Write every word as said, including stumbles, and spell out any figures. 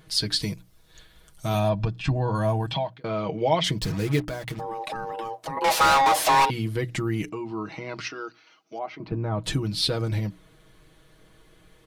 sixteen. Uh, but you're, uh, we're talking uh, Washington. They get back in the road a victory over Hampshire. Washington now two and seven. Ham-